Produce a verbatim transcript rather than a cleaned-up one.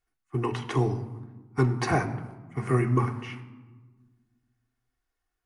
for not at all, and ten for very much.